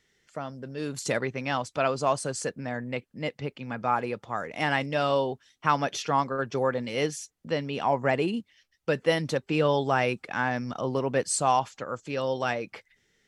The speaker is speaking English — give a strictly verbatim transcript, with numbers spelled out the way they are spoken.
from the moves to everything else, but I was also sitting there nit- nitpicking my body apart. And I know how much stronger Jordan is than me already, but then to feel like I'm a little bit soft or feel like